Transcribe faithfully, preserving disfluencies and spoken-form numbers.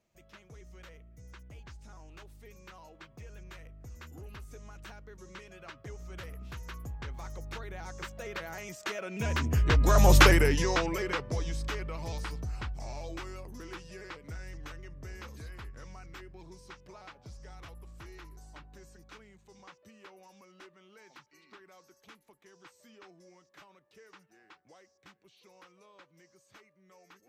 They can't wait for that. H-Town, no fentanyl, we dealing that. Rumors in my top every minute, I'm built for that. If I could pray that, I could stay there, I ain't scared of nothing. Your grandma stay there, you don't lay there, boy, you scared to hustle. Oh well, really, yeah, name ringing bells. Yeah. And my neighborhood supply just got out the feds. I'm pissing clean for my P O, I'm a living legend. Straight out the clean, fuck every C O who encounter Kevin. Yeah. White people showing love, niggas hating on me.